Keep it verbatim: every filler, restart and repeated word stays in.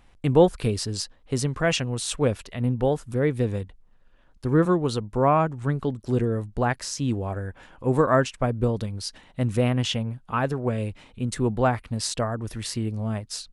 In both cases, his impression was swift and in both very vivid. The river was a broad, wrinkled glitter of black sea water, overarched by buildings, and vanishing, either way, into a blackness starred with receding lights.